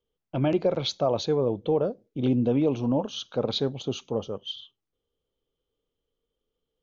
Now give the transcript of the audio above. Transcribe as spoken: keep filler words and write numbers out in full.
Amèrica restà la seva deutora i li'n devia els honors que recep als seus pròcers.